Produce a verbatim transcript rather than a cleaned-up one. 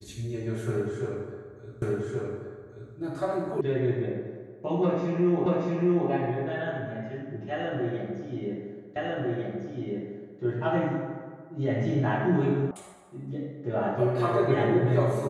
情节就设设设设，那他的构对对对，包括其实我其实我感觉在那里面，其实古天乐的演技，天乐的演技就是他的演技难度会更演对吧？就是他这个人物比较复